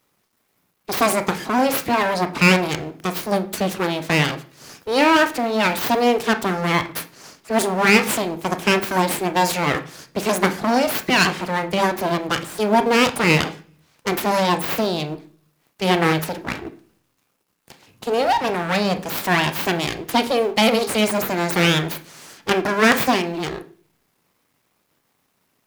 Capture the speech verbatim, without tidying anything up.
Because of the Holy Spirit was upon him. That's Luke two twenty-five. Year after year, Simeon kept alert. He was watching for the consolation of Israel, because the Holy Spirit had revealed to him that he would not die until he had seen the Anointed One. Can you even read the story of Simeon, taking baby Jesus in his arms and blessing him